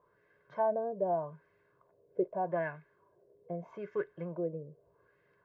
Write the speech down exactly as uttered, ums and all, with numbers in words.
Chana Dal Fritada and Seafood Linguine